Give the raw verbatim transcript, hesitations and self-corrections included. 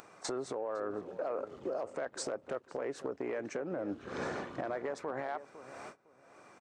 or uh, effects that took place with the engine, and and I guess we're half